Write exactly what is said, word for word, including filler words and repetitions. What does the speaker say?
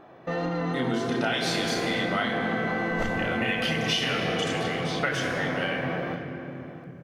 It was the diciest game, right? Yeah, I mean, it kicked the shit out of those two teams, especially Green Bay.